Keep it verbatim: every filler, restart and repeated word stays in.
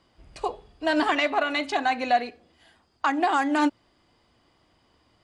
ಥು, ನನ್ನ ಹಣೆ ಬರನೇ ಚೆನ್ನಾಗಿಲ್ಲ ರೀ. ಅಣ್ಣ ಅಣ್ಣ